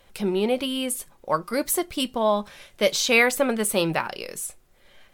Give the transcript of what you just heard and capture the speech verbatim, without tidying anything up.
communities or groups of people that share some of the same values.